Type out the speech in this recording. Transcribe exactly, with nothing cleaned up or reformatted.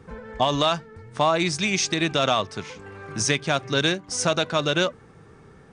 Allah faizli işleri daraltır. Zekatları, sadakaları